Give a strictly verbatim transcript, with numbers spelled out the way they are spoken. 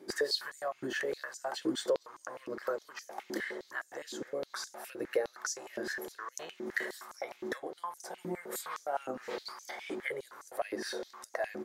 This video I'm going to show you guys how to install the Monular Collaboration. Now this works for the Galaxy S three. I don't know if it's going to work for um, any other device. Okay.